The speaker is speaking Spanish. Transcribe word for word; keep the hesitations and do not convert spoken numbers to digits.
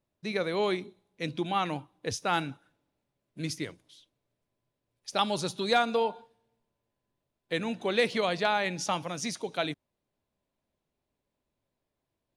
Diga de hoy, en tu mano están mis tiempos. Estamos estudiando en un colegio allá en San Francisco, California.